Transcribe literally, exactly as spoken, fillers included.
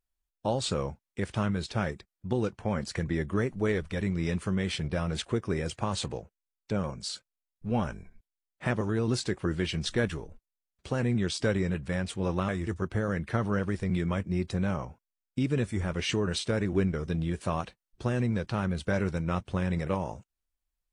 Also, if time is tight, bullet points can be a great way of getting the information down as quickly as possible. Don'ts. one. Have a realistic revision schedule. Planning your study in advance will allow you to prepare and cover everything you might need to know. Even if you have a shorter study window than you thought, planning that time is better than not planning at all.